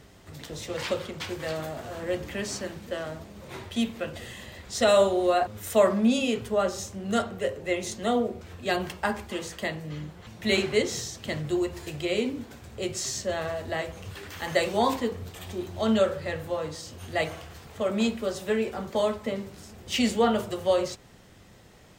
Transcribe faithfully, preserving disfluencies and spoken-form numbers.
because she was talking to the uh, Red Crescent uh, people. So uh, for me, it was not. There is no young actress can play this, can do it again. It's uh, like, and I wanted to honor her voice. Like for me, it was very important. She's one of the voices.